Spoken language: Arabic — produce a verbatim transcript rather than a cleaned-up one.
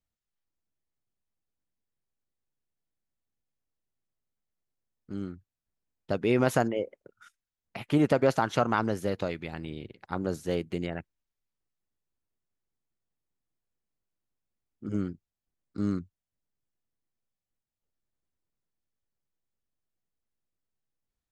امم. طب ايه مثلا إيه؟ احكي لي طب يا اسطى عن شرم عامله ازاي؟ طيب يعني عامله ازاي الدنيا هناك؟ امم. امم.